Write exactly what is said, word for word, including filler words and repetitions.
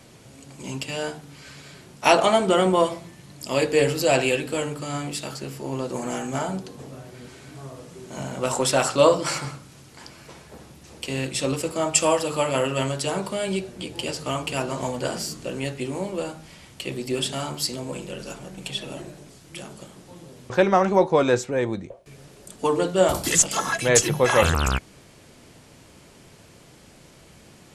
اینکه الانم دارم با آقای بهروز علیاری کار میکنم، یه شخص فوق‌العاده هنرمند و خوش اخلاق که ایشالله فکر کنم چهار تا کار قراره برام جمع کنن. یک یکی از کارام که الان آماده است داره میاد بیرون و که ویدیوش هم سینما این داره زحمت میکشه برام جمع کنم. خیلی ممنون که با کل اسپری بودی. قربونت برم. مرسی، خوشحال شدم.